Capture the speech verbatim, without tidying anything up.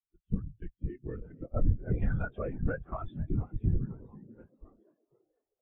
sort of dictate where they're going. I mean, that's why you read constant.